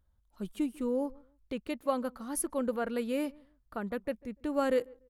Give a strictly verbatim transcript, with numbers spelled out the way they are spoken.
அய்யய்யோ, டிக்கெட் வாங்க காசு கொண்டு வரலையே, கண்டக்டர் திட்டுவாரு.